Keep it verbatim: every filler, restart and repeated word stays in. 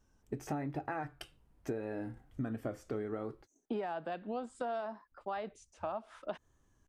It's time to act uh, manifesto you wrote. Yeah, that was uh, quite tough.